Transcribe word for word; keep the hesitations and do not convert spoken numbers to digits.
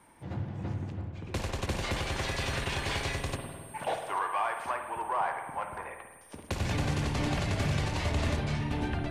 The revived flight will arrive in one minute.